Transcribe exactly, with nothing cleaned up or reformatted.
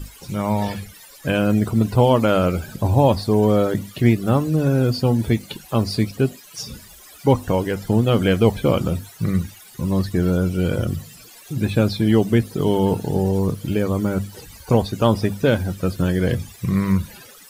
Ja, en kommentar där. Jaha, så kvinnan som fick ansiktet borttaget, hon överlevde också, eller? Mm. Om man skriver, det känns ju jobbigt att, att leva med ett trasigt ansikte efter såna här grejer. Mm.